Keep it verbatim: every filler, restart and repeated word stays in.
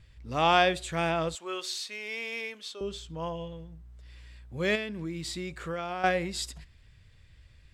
Life's trials will seem so small when we see Christ